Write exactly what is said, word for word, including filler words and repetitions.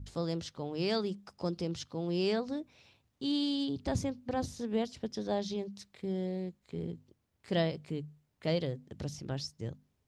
falemos com ele e que contemos com ele, e está sempre de braços abertos para toda a gente que, que, que, que queira aproximar-se dele.